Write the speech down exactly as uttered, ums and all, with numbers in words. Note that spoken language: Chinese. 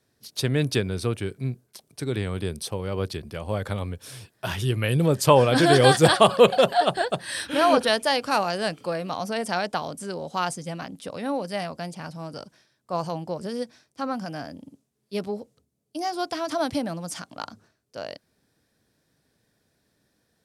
前面剪的时候觉得嗯这个脸有点臭，要不要剪掉？后来看到没有啊，也没那么臭啦，就留着好了没有，我觉得这一块我还是很龟毛，所以才会导致我花的时间蛮久。因为我之前有跟其他创作者沟通过，就是他们可能也不应该说他他们片没有那么长啦，对。